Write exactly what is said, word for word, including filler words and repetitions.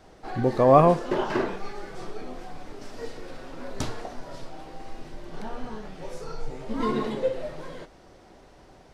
Boca abajo.